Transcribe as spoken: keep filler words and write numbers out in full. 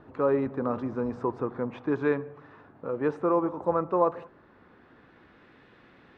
Ty nařízení jsou celkem čtyři. Věc, kterou bych komentovat